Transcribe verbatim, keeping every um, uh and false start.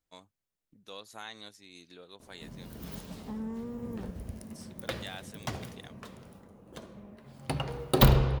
dos años y luego falleció. Mm. Sí, pero ya hace mucho tiempo.